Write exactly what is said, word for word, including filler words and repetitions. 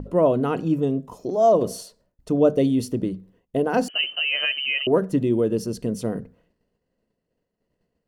bro, not even close to what they used to be. And I have work to do where this is concerned.